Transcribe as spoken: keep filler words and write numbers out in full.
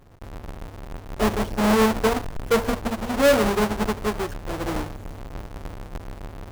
El regimiento fue subdividido en dos grupos de escuadrones.